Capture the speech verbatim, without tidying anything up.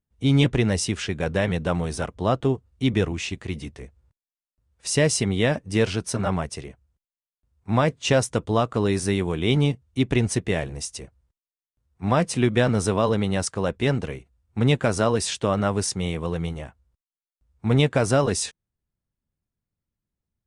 и не приносивший годами домой зарплату и берущий кредиты. Вся семья держится на матери. Мать часто плакала из-за его лени и принципиальности. Мать, любя, называла меня скалопендрой, мне казалось, что она высмеивала меня. Мне казалось,